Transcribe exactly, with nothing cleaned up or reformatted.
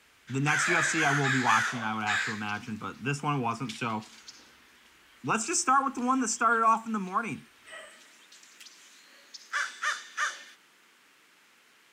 the next U F C I will be watching, I would have to imagine, but this one wasn't. So let's just start with the one that started off in the morning.